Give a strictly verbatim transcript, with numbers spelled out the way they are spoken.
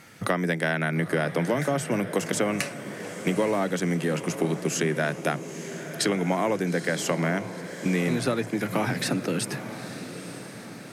mitenkään enää nykyään. Että on vaan kasvanut, koska se on, niin kuin ollaan aikaisemminkin joskus puhuttu siitä, että silloin kun mä aloitin tekemään somea, niin... Niin sä olit mitä kahdeksantoista?